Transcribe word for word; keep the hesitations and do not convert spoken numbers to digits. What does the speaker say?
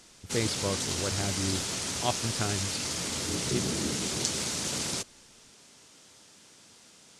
Facebook or what have you, oftentimes it,